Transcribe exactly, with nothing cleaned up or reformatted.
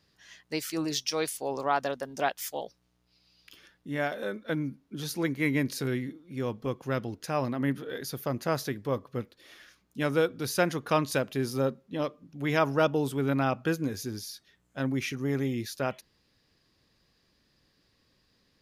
they feel is joyful rather than dreadful. Yeah, and, and just linking into your book, Rebel Talent, I mean, it's a fantastic book, but, you know, the, the central concept is that, you know, we have rebels within our businesses, and we should really start